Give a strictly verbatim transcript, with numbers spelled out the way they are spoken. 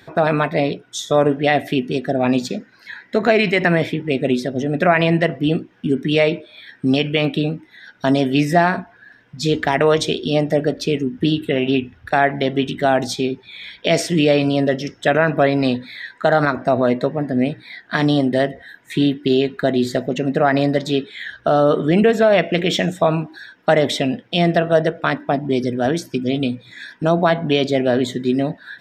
તમારા માટે સો રૂપિયા ફી પે કરવાની છે। તો કઈ રીતે તમે ફી પે કરી શકો છો મિત્રો? આની અંદર ભીમ, યુપીઆઈ, નેટ બેન્કિંગ અને વિઝા જે કાર્ડ હોય છે એ અંતર્ગત છે, રૂપી ક્રેડિટ કાર્ડ, ડેબિટ કાર્ડ છે, એસબીઆઈની અંદર જો ચલણ ભરીને કરવા માગતા હોય તો પણ તમે આની અંદર ફી પે કરી શકો છો મિત્રો। આની અંદર જે વિન્ડોઝ એપ્લિકેશન ફોર્મ કરેક્શન એ અંતર્ગત પાંચ પાંચ બે હજાર બાવીસથી લઈને નવ પાંચ બે હજાર બાવીસ સુધીનો